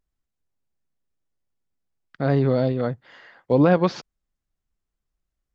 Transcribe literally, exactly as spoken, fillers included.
ايوه ايوه ايوه. والله بص،